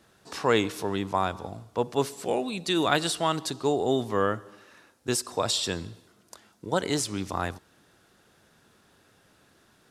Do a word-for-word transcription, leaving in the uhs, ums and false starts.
pray for revival. But before we do, I just wanted to go over this question. What is revival?